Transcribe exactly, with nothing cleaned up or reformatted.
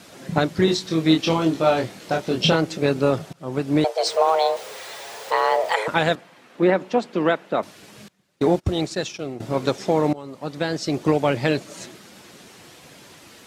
I'm pleased to be joined by Doctor Chan together with me this morning. And I have, we have just wrapped up the opening session of the Forum on Advancing Global Health